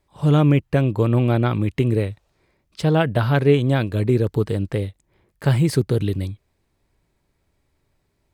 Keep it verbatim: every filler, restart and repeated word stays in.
ᱦᱚᱞᱟ ᱢᱤᱫᱴᱟᱝ ᱜᱚᱱᱚᱝᱼᱟᱱᱟᱜ ᱢᱤᱴᱤᱝ ᱨᱮ ᱪᱟᱞᱟᱜ ᱰᱟᱦᱟᱨ ᱨᱮ ᱤᱧᱟᱹᱜ ᱜᱟᱹᱰᱤ ᱨᱟᱹᱯᱩᱫ ᱮᱱᱛᱮ ᱠᱟᱺᱦᱤᱥ ᱩᱛᱟᱹᱨ ᱞᱤᱱᱟᱹᱧ ᱾